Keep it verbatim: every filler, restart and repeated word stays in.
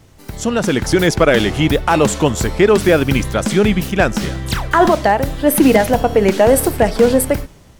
Son las elecciones para elegir a los consejeros de administración y vigilancia. Al votar, recibirás la papeleta de sufragio respectiva.